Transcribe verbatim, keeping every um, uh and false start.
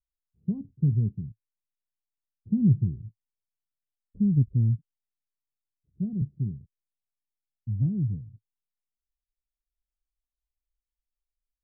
thought-provoking, canopy, curvature, stratosphere, visor.